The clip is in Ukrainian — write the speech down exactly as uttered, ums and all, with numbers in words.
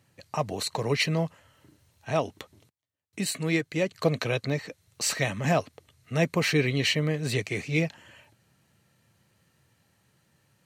або скорочено гелп. Існує п'ять конкретних схем гелп, найпоширенішими з яких є